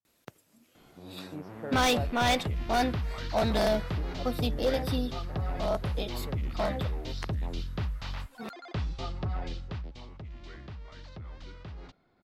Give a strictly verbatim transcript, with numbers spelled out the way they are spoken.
My mind went on the possibility of its content.